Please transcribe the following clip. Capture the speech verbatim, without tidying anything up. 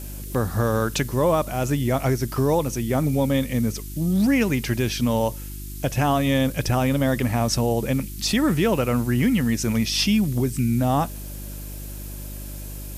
for her to grow up as a young, as a girl and as a young woman in this really traditional Italian, Italian-American household. And she revealed that on Reunion recently, she was not